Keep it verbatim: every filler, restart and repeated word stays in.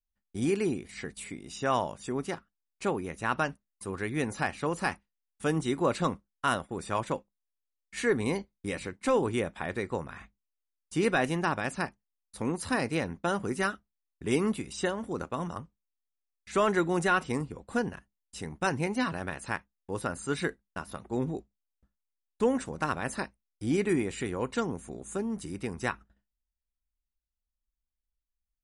一例是取消休假，昼夜加班，组织运菜收菜，分级过秤，按户销售。市民也是昼夜排队购买，几百斤大白菜从菜店搬回家，邻居相互的帮忙。双职工家庭有困难，请半天假来买菜，不算私事，那算公务。冬储大白菜一律是由政府分级定价，